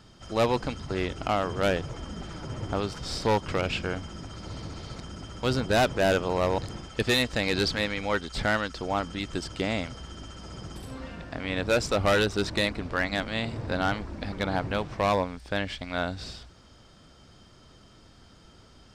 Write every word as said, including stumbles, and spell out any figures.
Level complete. Alright. That was the Soul Crusher. Wasn't that bad of a level. If anything, it just made me more determined to want to beat this game. I mean, if that's the hardest this game can bring at me, then I'm gonna have no problem finishing this.